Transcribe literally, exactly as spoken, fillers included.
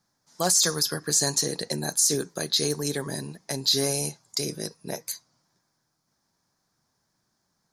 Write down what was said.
Luster was represented in that suit by J. Lederman and J. David Nick.